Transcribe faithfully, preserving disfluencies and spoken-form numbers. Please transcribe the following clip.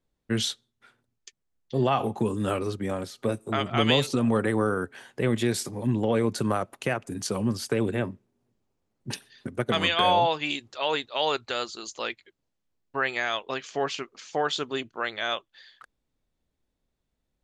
There's a lot were cool than others, let's be honest. But I, I but mean, most of them were they were they were just I'm loyal to my captain, so I'm gonna stay with him. I'm not I gonna mean, rebel. all he, all he, all it does is like bring out, like force, forcibly bring out